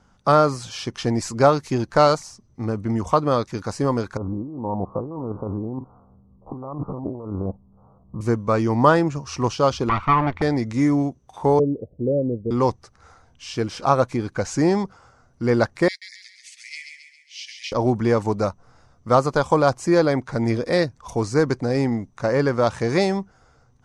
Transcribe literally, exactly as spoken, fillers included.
אז שכשנסגר קרקס, במיוחד מהקרקסים המרכזיים, או המופעים המרכזיים, כולם שמעו על זה. וביומיים שלושה שלאחר מכן הגיעו כל אוכלי הנבלות של שאר הקרקסים ללקט שנשארו בלי עבודה. ואז אתה יכול להציע להם כנראה חוזה בתנאים כאלה ואחרים,